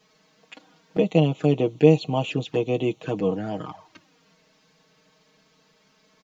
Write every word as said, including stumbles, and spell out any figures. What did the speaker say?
Where can I find the best Mushroom Spaghetti Carbonara?